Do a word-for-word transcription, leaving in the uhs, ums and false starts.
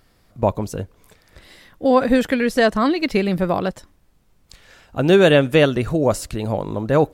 bakom sig. Och hur skulle du säga att han ligger till inför valet? Ja, nu är det en väldig hås kring honom. Det har